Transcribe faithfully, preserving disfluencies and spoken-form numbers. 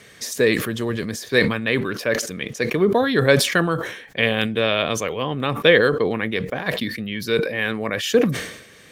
State for Georgia, Mississippi State, my neighbor texted me. He said, "Can we borrow your hedge trimmer?" And uh, I was like, "Well, I'm not there, but when I get back, you can use it." And what I should have